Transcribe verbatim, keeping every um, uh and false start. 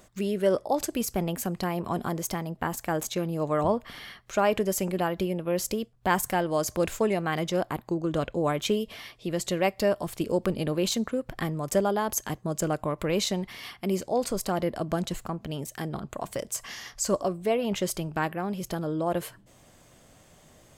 We will also be spending some time on understanding Pascal's journey overall. Prior to the Singularity University, Pascal was portfolio manager at google dot org. He was director of the Open Innovation Group and Mozilla Labs at Mozilla Corporation, and he's also started a bunch of companies and nonprofits. So a very interesting background. He's done a lot of